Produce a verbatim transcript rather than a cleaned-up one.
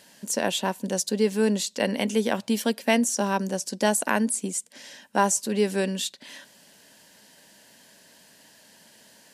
zu erschaffen, das du dir wünschst, dann endlich auch die Frequenz zu haben, dass du das anziehst, was du dir wünschst.